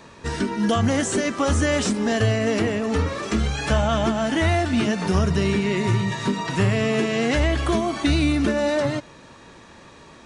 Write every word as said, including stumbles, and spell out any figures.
Doamne, să-i păzești mereu, tare mi-e dor de ei, de